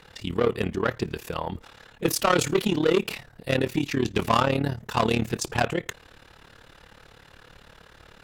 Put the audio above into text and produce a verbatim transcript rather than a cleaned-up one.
He wrote and directed the film. It stars Ricky Lake, and it features Divine, Colleen Fitzpatrick,